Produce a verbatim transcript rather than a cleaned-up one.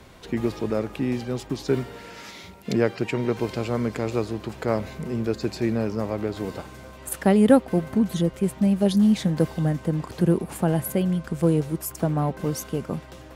gospodarki i w związku z tym, jak to ciągle powtarzamy, każda złotówka inwestycyjna jest na wagę złota. W skali roku budżet jest najważniejszym dokumentem, który uchwala Sejmik Województwa Małopolskiego.